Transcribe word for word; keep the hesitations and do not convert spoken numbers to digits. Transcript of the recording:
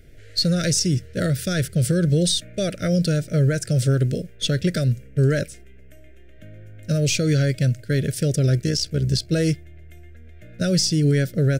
So now I see there are five convertibles, but I want to have a red convertible. So I click on red. And I will show you how you can create a filter like this with a display. Now we see we have a red